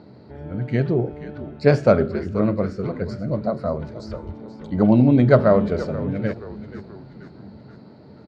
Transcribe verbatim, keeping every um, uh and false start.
కేతు చేస్తాడు. ఇప్పుడు ఇప్పుడున్న పరిస్థితుల్లో ఖచ్చితంగా కొంత ఫేవర్ చేస్తాడు. ఇక ముందు ముందు ఇంకా ఫేవర్ చేస్తాడు. ఎందుకంటే